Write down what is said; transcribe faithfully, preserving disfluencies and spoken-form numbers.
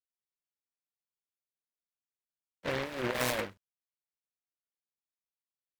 Ồ, wow!